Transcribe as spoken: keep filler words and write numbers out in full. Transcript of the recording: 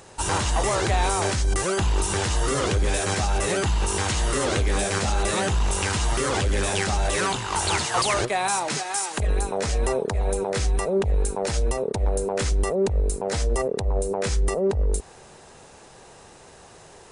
I work out. Look at that body. Look at that body. Look at that body. I work out.